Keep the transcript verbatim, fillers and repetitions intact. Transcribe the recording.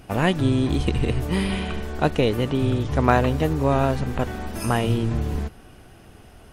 lagi. Oke, jadi kemarin kan gua sempat main